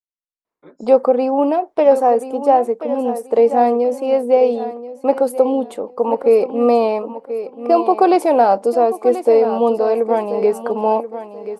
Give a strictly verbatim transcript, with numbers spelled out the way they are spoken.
Yo corrí una, pero Yo sabes corrí que ya una, hace como pero unos sabes que tres ya hace como años y unos desde tres ahí años y me desde costó ahí mucho, me como costó que mucho, me como que quedé un poco me lesionada. Tú quedé un sabes que poco este lesionada. Tú mundo sabes del que running este es mundo del como running es